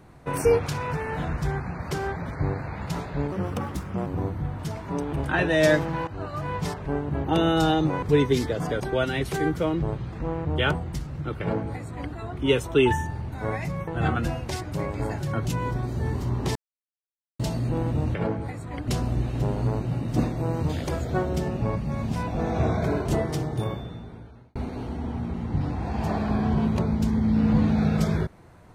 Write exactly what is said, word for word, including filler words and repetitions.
Hi there. Um, what do you think, Gus Gus? One ice cream cone? Yeah? Okay. Ice cream cone? Yes, please. Alright. And I'm gonna... Okay. Ice cream cone?